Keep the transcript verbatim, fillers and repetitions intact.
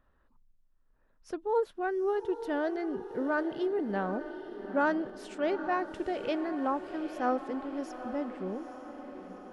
Suppose one were to turn and run even now, run straight back to the inn and lock himself into his bedroom.